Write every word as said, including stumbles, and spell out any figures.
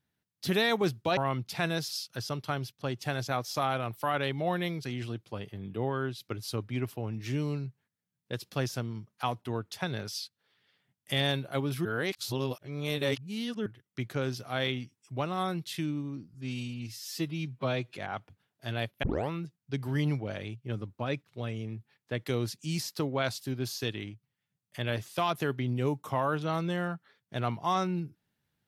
Today I was biking from tennis. I sometimes play tennis outside on Friday mornings. I usually play indoors, but it's so beautiful in June. Let's play some outdoor tennis. And I was very excited because I went on to the City Bike app and I found the Greenway, you know, the bike lane that goes east to west through the city. And I thought there'd be no cars on there. And I'm on